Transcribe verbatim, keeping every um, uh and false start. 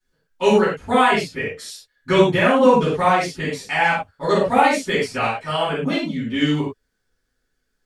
over at PrizePicks. Go download the PrizePicks app or go to prize picks dot com, and when you do,